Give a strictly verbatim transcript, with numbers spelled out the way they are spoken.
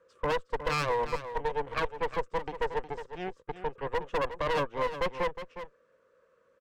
It's for us to die on the Canadian healthcare system because of disputes between provincial and federal jurisdiction.